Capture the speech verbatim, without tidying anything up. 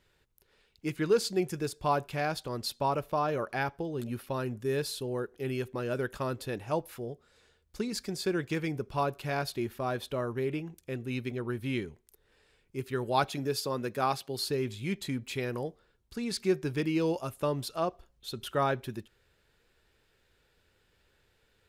If you're listening to this podcast on Spotify or Apple and you find this or any of my other content helpful, please consider giving the podcast a five-star rating and leaving a review. If you're watching this on the Gospel Saves YouTube channel, please give the video a thumbs up, subscribe to the channel.